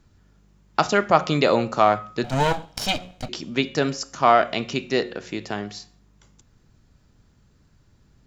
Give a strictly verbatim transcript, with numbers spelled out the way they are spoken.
After parking their own car, the duo kicked the victim's car and kicked it a few times.